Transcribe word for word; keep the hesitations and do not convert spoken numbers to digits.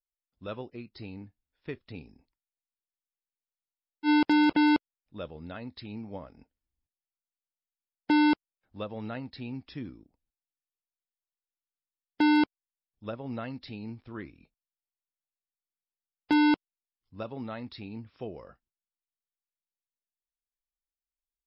Level eighteen, fifteen. Level nineteen, one. Level nineteen, two. Level nineteen, three. Level nineteen, four.